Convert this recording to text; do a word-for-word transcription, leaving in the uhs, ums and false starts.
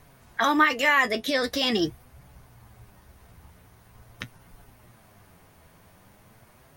Oh my God, they killed Kenny.